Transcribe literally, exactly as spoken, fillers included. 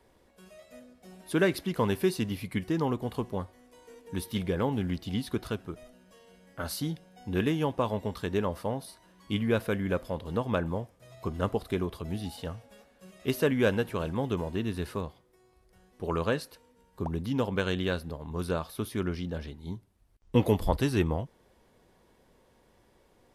Cela explique en effet ses difficultés dans le contrepoint. Le style galant ne l'utilise que très peu. Ainsi, ne l'ayant pas rencontré dès l'enfance, il lui a fallu l'apprendre normalement, comme n'importe quel autre musicien, et ça lui a naturellement demandé des efforts. Pour le reste, comme le dit Norbert Elias dans Mozart, sociologie d'un génie, on comprend aisément